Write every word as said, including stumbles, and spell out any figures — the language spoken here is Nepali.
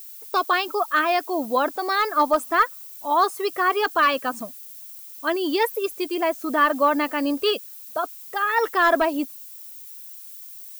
तपाईँको आयको वर्तमान अवस्था अस्वीकार्य पाएका छौँ अनि यस स्थितिलाई सुधार गर्नका निम्ति तत्काल कारबाही